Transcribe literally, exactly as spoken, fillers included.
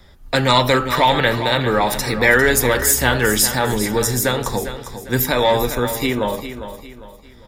Another prominent member of Tiberius Alexander's family was his uncle, the philosopher Philo.